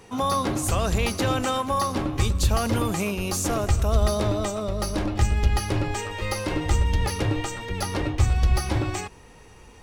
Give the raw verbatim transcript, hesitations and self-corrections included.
सहे जनम मिछ नुहे सत